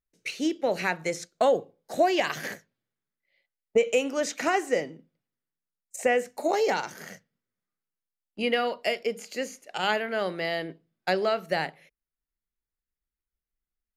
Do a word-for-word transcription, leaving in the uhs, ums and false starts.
people have this, oh, koyach. The English cousin says koyach. You know, it's just, I don't know, man. I love that.